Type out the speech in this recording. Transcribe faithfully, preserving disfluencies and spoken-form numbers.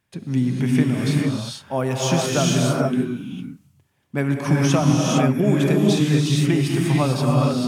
vi befinder os i. Og jeg synes, der vil, man vil kunne sådan med ro i stemmen sige, at de fleste forholder sig meget